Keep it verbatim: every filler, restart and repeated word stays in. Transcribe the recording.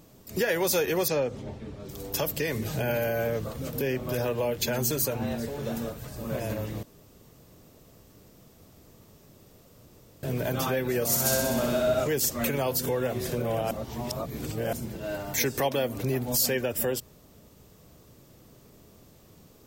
Yeah, it was a it was a tough game. Uh, they they had a lot of chances and. Um, And, and today we just we just couldn't outscore them. You know, uh, yeah. Should probably have needed to save that first.